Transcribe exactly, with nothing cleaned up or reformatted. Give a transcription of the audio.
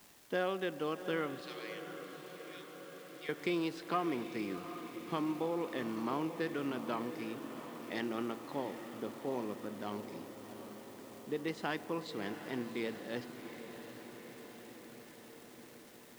Tell the daughter of Zion, your king is coming to you, humble and mounted on a donkey, and on a colt, the foal of a donkey. The disciples went and did as